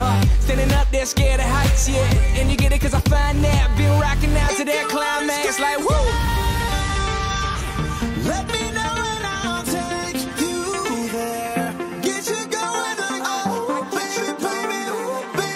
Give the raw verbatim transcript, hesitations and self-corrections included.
Standing up there scared of heights, yeah. And you get it cause I find that been rocking out to that climax like woo. Let me know and I'll take you there. Get you going like oh baby, baby, baby.